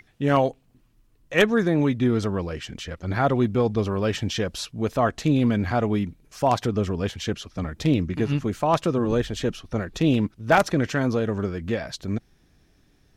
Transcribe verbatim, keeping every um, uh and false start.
You know, everything we do is a relationship. And how do we build those relationships with our team, and how do we foster those relationships within our team? Because mm-hmm. if we foster the relationships within our team, that's going to translate over to the guest. And